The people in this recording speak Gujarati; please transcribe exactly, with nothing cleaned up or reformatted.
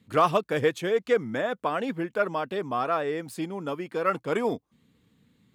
ગ્રાહક કહે છે કે, મેં પાણી ફિલ્ટર માટે મારા એ એમ સીનું નવીકરણ કર્યું,